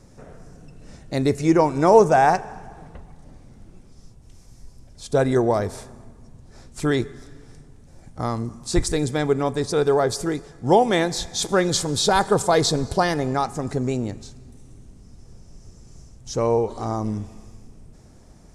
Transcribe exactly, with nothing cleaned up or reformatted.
And if you don't know that, study your wife. Three, um, six things men would know if they studied their wives. Three, romance springs from sacrifice and planning, not from convenience. So, um,